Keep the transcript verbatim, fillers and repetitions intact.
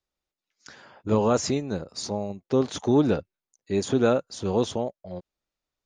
Leurs racines sont old school et cela se ressent en